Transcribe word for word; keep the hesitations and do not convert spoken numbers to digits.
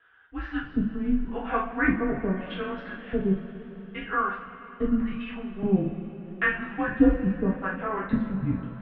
Wisdom supreme, oh how great you chose to be in earth, in the evil rule, and with what justice doth thy power distribute.